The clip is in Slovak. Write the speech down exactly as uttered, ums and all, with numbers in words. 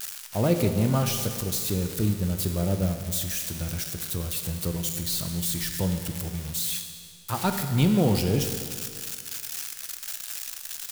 Ale aj keď nemáš, tak proste príde na teba rada a musíš teda rešpektovať tento rozpis a musíš plniť tú povinnosť. A ak nemôžeš,